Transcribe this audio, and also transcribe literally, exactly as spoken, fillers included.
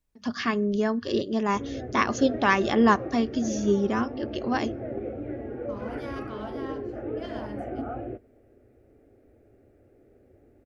thực hành gì không? Kiểu dạng như là tạo phiên tòa giả lập hay cái gì đó kiểu kiểu vậy. Có nha, có nha. Nghĩa là